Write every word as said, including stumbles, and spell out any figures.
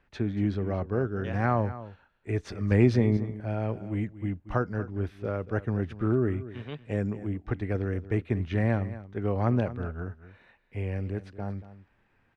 to use a raw burger. Yeah. Now it's amazing. Uh, we we partnered with uh, Breckenridge Brewery, mm-hmm. and we put together a bacon jam to go on that burger, and it's gone